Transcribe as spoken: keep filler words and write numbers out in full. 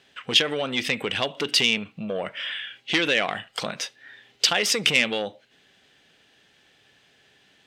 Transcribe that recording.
Whichever one you think would help the team more. Here they are, Clint. Tyson Campbell